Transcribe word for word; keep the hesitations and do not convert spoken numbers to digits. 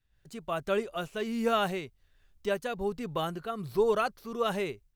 पाण्याची पातळी असह्य आहे! त्याच्या भोवती बांधकाम जोरात सुरू आहे.